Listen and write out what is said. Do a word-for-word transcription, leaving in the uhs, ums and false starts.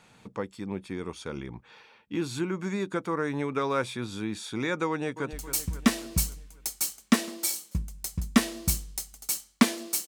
покинуть Иерусалим. Из-за любви, которая не удалась, из-за исследования, которое...